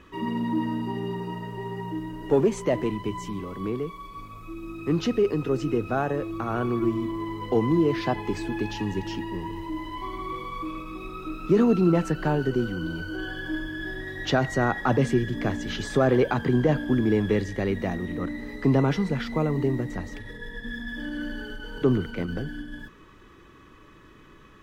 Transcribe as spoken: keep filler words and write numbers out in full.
Povestea peripețiilor mele începe într-o zi de vară a anului o mie șapte sute cincizeci și unu. Era o dimineață caldă de iunie. Ceața abia se ridicase și soarele aprindea culmile înverzite ale dealurilor când am ajuns la școala unde învățasem. Domnul Campbell